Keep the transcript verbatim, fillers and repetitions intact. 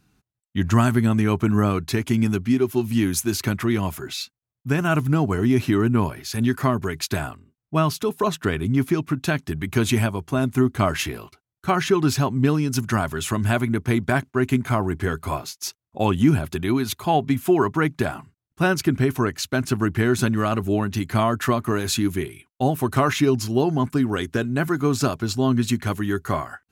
You're driving on the open road, taking in the beautiful views this country offers. Then out of nowhere, you hear a noise and your car breaks down. While still frustrating, you feel protected because you have a plan through CarShield. CarShield has helped millions of drivers from having to pay back-breaking car repair costs. All you have to do is call before a breakdown. Plans can pay for expensive repairs on your out-of-warranty car, truck, or S U V, all for CarShield's low monthly rate that never goes up as long as you cover your car.